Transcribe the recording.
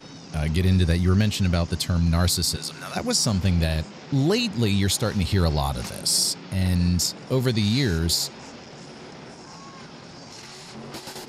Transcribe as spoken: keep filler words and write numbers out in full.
uh, get into that. You were mentioning about the term narcissism. Now, that was something that lately you're starting to hear a lot of this. And over the years,